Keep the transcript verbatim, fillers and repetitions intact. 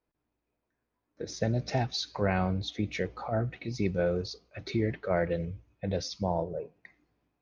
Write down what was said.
The cenotaph's grounds feature carved gazebos, a tiered garden, and a small lake.